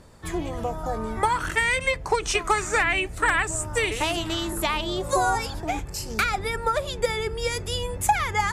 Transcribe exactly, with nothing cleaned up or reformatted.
تونیم بکنیم. ما خیلی کوچیک و ضعیف هستیم. خیلی ضعیف و چی؟ اره ماهی داره میاد این طرف.